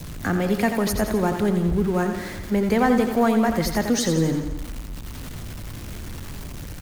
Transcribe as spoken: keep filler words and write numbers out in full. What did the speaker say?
Amerikako estatu batuen inguruan mendebaldeko hainbat estatu zeuden.